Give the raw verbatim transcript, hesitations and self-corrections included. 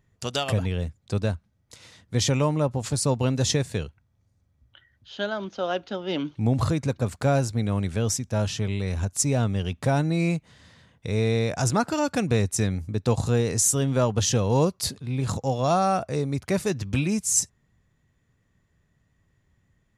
תודה רבה. כנראה, תודה. ושלום לפרופסור ברנדה שפר. שלום, צהריים טובים. מומחית לקווקז מן האוניברסיטה של הצי האמריקני. אז מה קרה כאן בעצם בתוך עשרים וארבע שעות? לכאורה מתקפת בליץ